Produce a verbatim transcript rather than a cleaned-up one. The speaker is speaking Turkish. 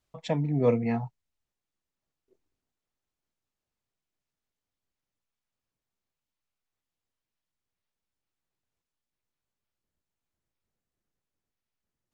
yapacağım bilmiyorum ya.